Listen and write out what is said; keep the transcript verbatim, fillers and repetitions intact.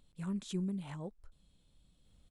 You want human help?